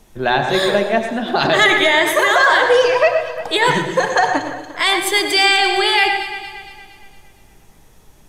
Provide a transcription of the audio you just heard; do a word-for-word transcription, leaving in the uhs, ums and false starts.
Classic, but I guess not. I guess not. Yep. And today we're